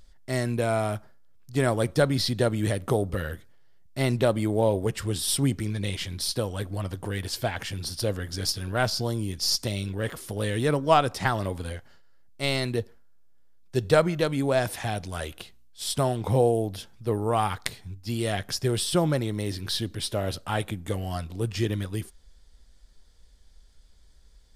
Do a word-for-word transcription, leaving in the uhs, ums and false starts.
And, uh, you know, like W C W had Goldberg. N W O, which was sweeping the nation, still like one of the greatest factions that's ever existed in wrestling. You had Sting, Ric Flair. You had a lot of talent over there. And the W W F had like Stone Cold, The Rock, D X. There were so many amazing superstars. I could go on legitimately